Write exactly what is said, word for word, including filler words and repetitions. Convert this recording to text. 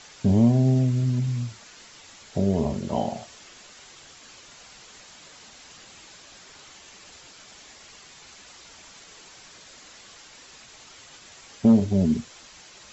うーん、そうなんだ。うんうん。